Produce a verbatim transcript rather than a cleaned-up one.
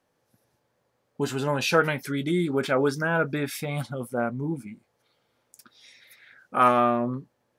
which was on Shark Night three D, which I was not a big fan of that movie. Um,